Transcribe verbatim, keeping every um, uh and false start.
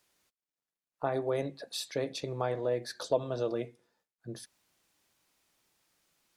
I went stretching my legs clumsily and